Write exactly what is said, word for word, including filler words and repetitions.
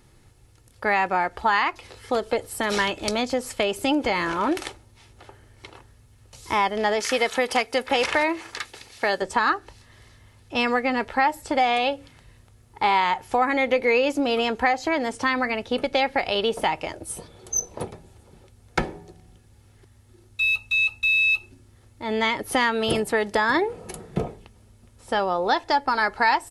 Grab our plaque, flip it so my image is facing down. Add another sheet of protective paper for the top. And we're going to press today at four hundred degrees, medium pressure, and this time we're going to keep it there for eighty seconds. And that sound means we're done. So we'll lift up on our press.